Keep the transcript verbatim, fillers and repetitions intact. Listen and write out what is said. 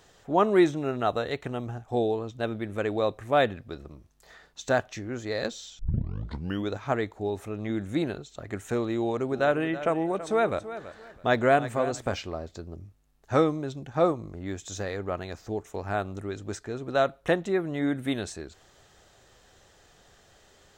For one reason or another, Ickenham Hall has never been very well provided with them. Statues, yes. With a hurry call for a nude Venus, I could fill the order without any trouble whatsoever. My grandfather specialised in them. Home isn't home, he used to say, running a thoughtful hand through his whiskers, without plenty of nude Venuses.